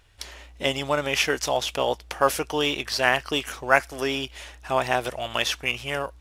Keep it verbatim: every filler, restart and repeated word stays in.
And you want to make sure it's all spelled perfectly, exactly, correctly, how I have it on my screen here.